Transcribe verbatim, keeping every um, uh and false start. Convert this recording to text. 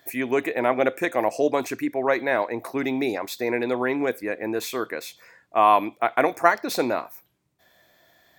If you look at, and I'm going to pick on a whole bunch of people right now, including me. I'm standing in the ring with you in this circus. Um, I, I don't practice enough.